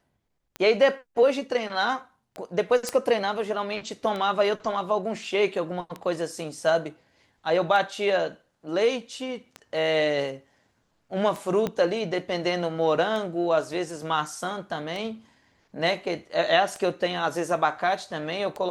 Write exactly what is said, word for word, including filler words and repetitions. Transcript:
E aí depois de treinar, depois que eu treinava, eu geralmente tomava, eu tomava algum shake, alguma coisa assim, sabe? Aí eu batia leite, é, uma fruta ali, dependendo, morango, às vezes maçã também, né? Que é é as que eu tenho, às vezes abacate também, eu